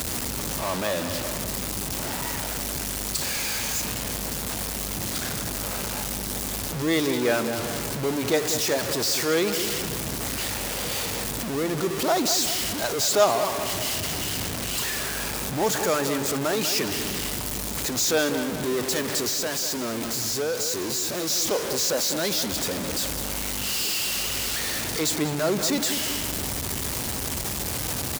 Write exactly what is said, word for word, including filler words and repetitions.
Amen. Really, um, when we get to chapter three, we're in a good place at the start. Mordecai's information concerning the attempt to assassinate Xerxes has stopped the assassination attempt. It's been noted